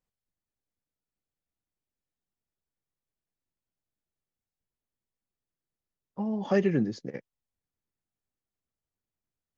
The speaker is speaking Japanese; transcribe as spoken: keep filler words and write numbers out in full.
ああ、入れるんですね。